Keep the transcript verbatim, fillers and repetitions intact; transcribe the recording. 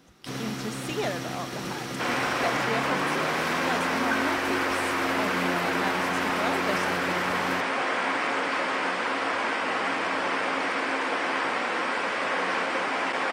intresserade av det här. Jag tror jag faktiskt ganska många tips om vem som ska vara börsintroduktion.